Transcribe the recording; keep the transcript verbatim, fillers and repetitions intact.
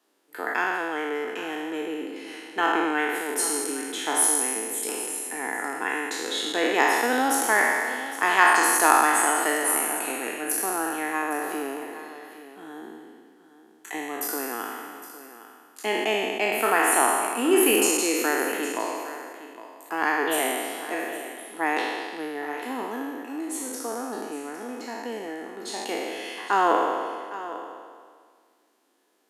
for women, and maybe not being mindful to be trusting my instincts or, or my intuition. But yeah, for the most part, I have to stop myself and say, okay, wait, what's going on here? How do I feel? Um, and what's going on? And, and, and for myself, easy to do for other people. Uh, yeah. Right? When you're like, oh, let me, let me see what's going on with you, or let me tap in, or let me check it. Oh.